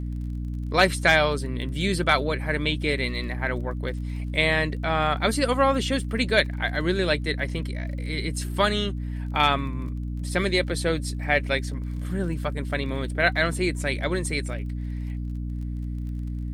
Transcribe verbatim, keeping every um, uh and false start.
lifestyles and, and views about what how to make it and, and how to work with. And uh, I would say overall the show's pretty good. I, I really liked it. I think it's funny. Um, some of the episodes had like some really fucking funny moments, but I, I don't say it's like I wouldn't say it's like